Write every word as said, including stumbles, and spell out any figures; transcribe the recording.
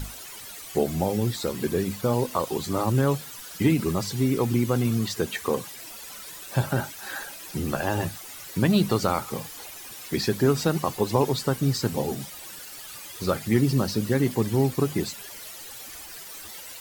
Pomalu jsem vydejchal a oznámil, že jdu na svý oblíbený místečko. Haha, ne, není to záchod. Vysvětlil jsem a pozval ostatní sebou. Za chvíli jsme seděli po dvou proti